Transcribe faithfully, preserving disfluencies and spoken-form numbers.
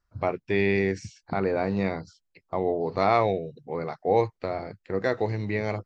partes aledañas a Bogotá o, o de la costa. Creo que acogen bien a las